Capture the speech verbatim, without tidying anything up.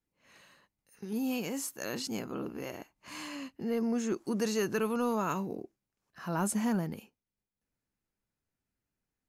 Mně je strašně blbě. Nemůžu udržet rovnováhu. Hlas Heleny.